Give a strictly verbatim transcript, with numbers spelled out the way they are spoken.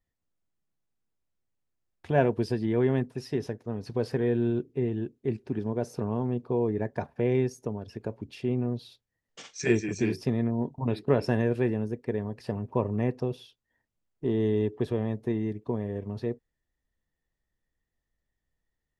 Claro, pues allí obviamente sí, exactamente se puede hacer el, el, el turismo gastronómico, ir a cafés, tomarse capuchinos. Sí, Eh, sí, creo que ellos sí. tienen u- unos croissants rellenos de crema que se llaman cornetos. Eh, pues obviamente ir y comer, no sé,